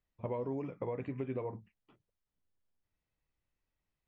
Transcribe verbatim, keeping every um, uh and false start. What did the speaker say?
هبقى اوريك هبقى اوريك الفيديو ده برضه.